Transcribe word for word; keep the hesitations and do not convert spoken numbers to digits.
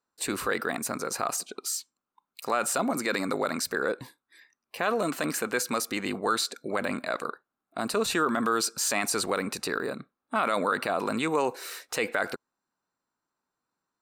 two Frey grandsons as hostages. Glad someone's getting in the wedding spirit, Catelyn thinks that this must be the worst wedding ever, until she remembers Sansa's wedding to Tyrion. Oh, don't worry, Catelyn, you will take back the...